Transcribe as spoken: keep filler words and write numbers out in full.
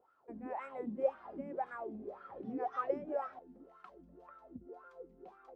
acá en el D de Banau, en el colegio